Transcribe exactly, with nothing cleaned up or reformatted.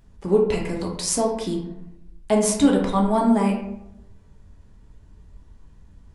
The woodpecker looked sulky and stood upon one leg.